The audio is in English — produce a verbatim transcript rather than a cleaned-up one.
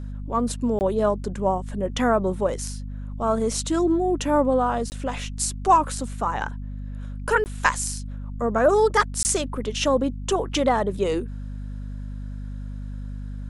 once more yelled the dwarf in a terrible voice, while his still more terrible eyes flashed sparks of fire. "Confess, or by all that's sacred it shall be tortured out of you!"